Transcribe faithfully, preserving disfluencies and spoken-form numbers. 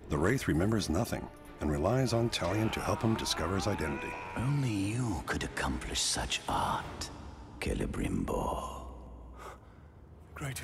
The Wraith remembers nothing and relies on Talion to help him discover his identity. Only you could accomplish such art, Celebrimbor. Great.